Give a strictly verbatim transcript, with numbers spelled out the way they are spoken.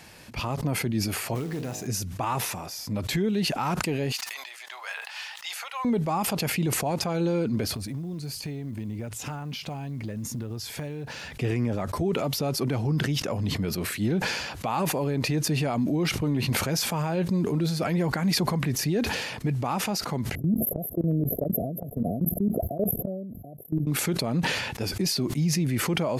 Partner für diese Folge, das ist BAFAS. Natürlich artgerecht individuell. Die Fütterung mit B A F hat ja viele Vorteile. Ein besseres Immunsystem, weniger Zahnstein, glänzenderes Fell, geringerer Kotabsatz und der Hund riecht auch nicht mehr so viel. B A F orientiert sich ja am ursprünglichen Fressverhalten und es ist eigentlich auch gar nicht so kompliziert. Mit BAFAS Complete ganz einfach den Anstieg, aufbauen, abwiegen, füttern. Das ist so easy wie Futter aus